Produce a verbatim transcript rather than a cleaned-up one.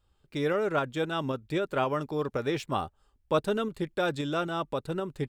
કેરળ રાજ્યના મધ્ય ત્રાવણકોર પ્રદેશમાં પથનમથિટ્ટા જિલ્લાના પથનમથિટ્ટા